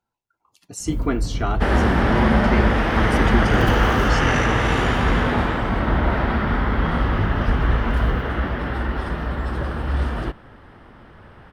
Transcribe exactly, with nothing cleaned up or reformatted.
A sequence shot is a normal take constitutes a reverse.